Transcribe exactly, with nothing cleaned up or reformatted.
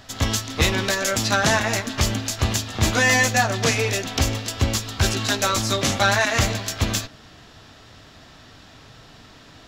in a matter of time. I'm glad that I waited, 'cause it turned out so fine.